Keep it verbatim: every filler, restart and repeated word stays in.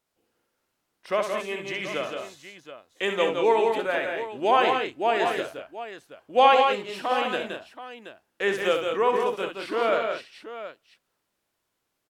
Trusting in Jesus in the world today. Why? Why is that? Why in China is the growth of the church